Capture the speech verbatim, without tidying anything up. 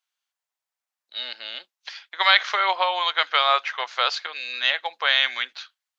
Uhum. E como é que foi o Raul no campeonato? Te confesso que eu nem acompanhei muito.